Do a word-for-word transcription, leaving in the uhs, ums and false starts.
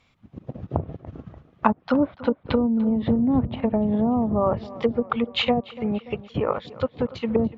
А то, то, то мне жена вчера жаловалась, ты выключаться не хотела, что-то у тебя